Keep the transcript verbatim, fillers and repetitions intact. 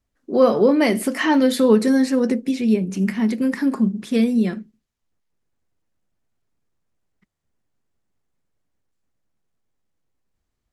我我每次看的时候，我真的是我得闭着眼睛看，就跟看恐怖片一样。